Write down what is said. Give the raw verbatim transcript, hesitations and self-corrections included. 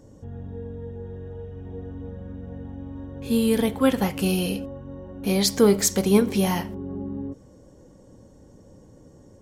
Y recuerda que es tu experiencia